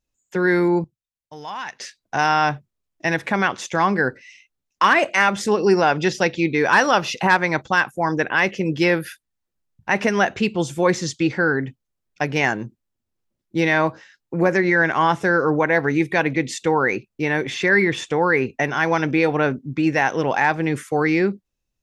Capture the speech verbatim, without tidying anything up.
through a lot uh, and have come out stronger. I absolutely love, just like you do, I love sh- having a platform that I can give, I can let people's voices be heard again. You know, whether you're an author or whatever, you've got a good story, you know, share your story. And I want to be able to be that little avenue for you